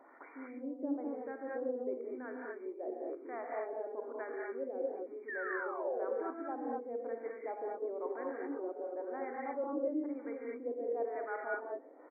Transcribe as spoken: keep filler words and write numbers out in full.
Iniziò a manifestare un declino al civilizației, ceea care a făcut aluziune la sacrificiile lui Abraham. Totul la mine prezența Comisiei Europene, Ursula von der Leyen, a vorbit despre investițiile pe care le va face